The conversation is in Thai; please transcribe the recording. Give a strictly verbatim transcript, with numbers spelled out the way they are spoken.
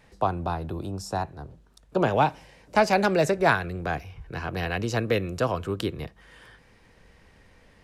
Spawn by Doing Z นะก็หมายว่าถ้าฉันทำอะไรสักอย่างหนึ่งไปนะครับในฐานะที่ฉันเป็นเจ้าของธุรกิจเนี่ย